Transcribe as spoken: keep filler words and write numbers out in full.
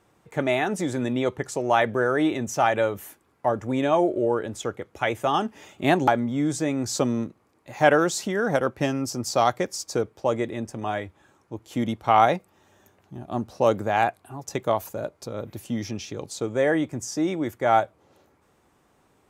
commands using the NeoPixel library inside of Arduino or in CircuitPython. And I'm using some headers here, header pins and sockets, to plug it into my little Qt Py. Unplug that. I'll take off that uh, diffusion shield. So there you can see we've got